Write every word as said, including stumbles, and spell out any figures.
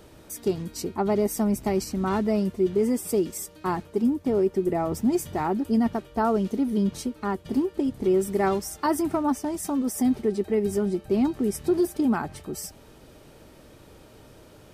quente. A variação está estimada entre dezesseis a trinta e oito graus no estado e na capital entre vinte a trinta e três graus. As informações são do Centro de Previsão de Tempo e Estudos Climáticos.